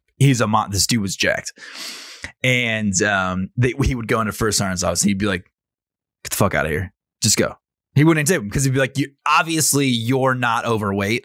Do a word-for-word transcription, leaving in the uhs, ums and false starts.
he's a mon- this dude was jacked. And um, they, he would go into First Sergeant's office and he'd be like, get the fuck out of here. Just go. He wouldn't take him because he'd be like, you, obviously you're not overweight.